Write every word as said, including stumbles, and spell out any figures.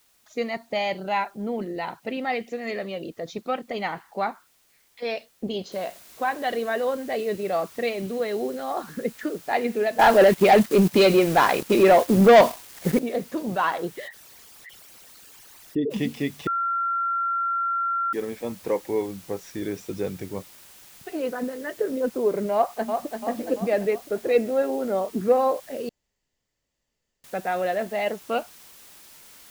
Azione a terra, nulla. Prima lezione della mia vita, ci porta in acqua e dice, quando arriva l'onda io dirò tre, due, uno e tu sali sulla tavola, ti alzi in piedi e vai. Ti dirò go, e tu vai. Che, che, che, che... non mi fanno troppo impazzire sta gente qua. Quindi quando è andato il mio turno, no? Mi ha detto tre, due, uno, go, e io questa tavola da surf